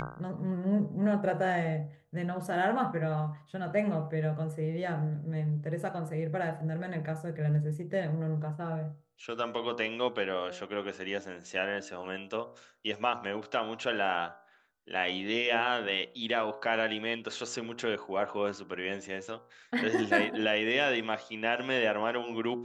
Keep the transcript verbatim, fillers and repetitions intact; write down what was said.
no- uno uno trata de, de no usar armas, pero yo no tengo, pero conseguiría, me interesa conseguir para defenderme en el caso de que la necesite, uno nunca sabe. Yo tampoco tengo, pero yo creo que sería esencial en ese momento. Y es más, me gusta mucho la, la idea de ir a buscar alimentos. Yo sé mucho de jugar juegos de supervivencia, eso. Entonces, la, la idea de imaginarme, de armar un grupo